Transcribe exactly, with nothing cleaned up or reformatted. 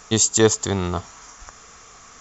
естественно